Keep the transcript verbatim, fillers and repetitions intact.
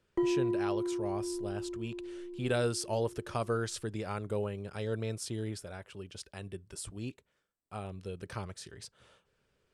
mentioned Alex Ross last week. He does all of the covers for the ongoing Iron Man series that actually just ended this week, um, the, the comic series.